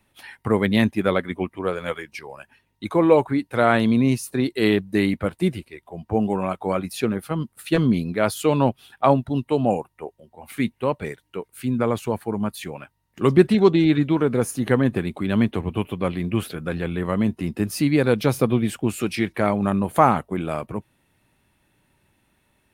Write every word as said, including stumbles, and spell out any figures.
provenienti dall'agricoltura della regione. I colloqui tra i ministri e dei partiti che compongono la coalizione fiamminga sono a un punto morto, un conflitto aperto fin dalla sua formazione. L'obiettivo di ridurre drasticamente l'inquinamento prodotto dall'industria e dagli allevamenti intensivi era già stato discusso circa un anno fa. Quella proposta